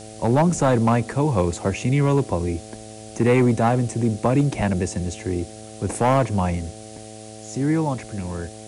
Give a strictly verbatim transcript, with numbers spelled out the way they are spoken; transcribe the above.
Alongside my co-host Harshini Rolapalli, today we dive into the budding cannabis industry with Faraj Mayin, serial entrepreneur